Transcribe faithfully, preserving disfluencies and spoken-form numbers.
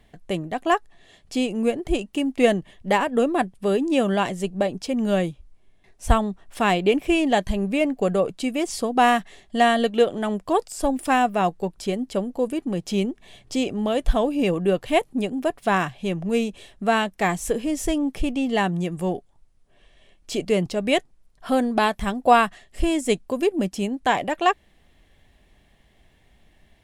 tỉnh Đắk Lắk, chị Nguyễn Thị Kim Tuyền đã đối mặt với nhiều loại dịch bệnh trên người. Song phải đến khi là thành viên của đội truy vết số ba, là lực lượng nòng cốt xông pha vào cuộc chiến chống covid mười chín, chị mới thấu hiểu được hết những vất vả, hiểm nguy và cả sự hy sinh khi đi làm nhiệm vụ. Chị Tuyền cho biết, hơn ba tháng qua, khi dịch covid mười chín tại Đắk Lắk